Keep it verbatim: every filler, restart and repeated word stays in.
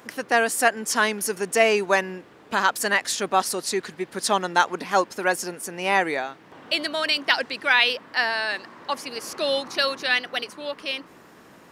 That there are certain times of the day when perhaps an extra bus or two could be put on and that would help the residents in the area? In the morning, that would be great. Um, obviously with school, children, when it's walking.